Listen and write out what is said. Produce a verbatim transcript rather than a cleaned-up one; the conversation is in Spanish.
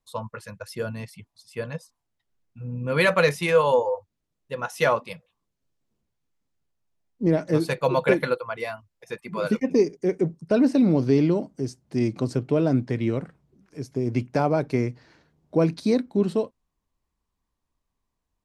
son presentaciones y exposiciones, me hubiera parecido demasiado tiempo. Mira, No el- sé cómo crees el- que lo tomarían ese tipo de alumnos. fíjate, eh, eh, tal vez el modelo este, conceptual anterior este, dictaba que cualquier curso